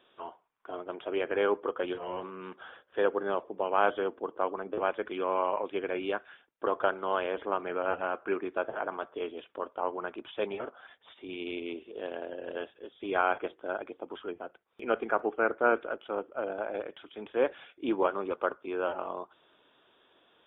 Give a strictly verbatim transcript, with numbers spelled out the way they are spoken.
no, que, que em sabia greu, però que jo fer de coordinador de futbol base o portar algun any de base que jo els agraïa, però que no és la meva prioritat ara mateix, és portar algun equip sènior si, eh, si hi ha aquesta, aquesta possibilitat. I no tinc cap oferta, et, et, et, et soc sincer, i bueno, i a partir de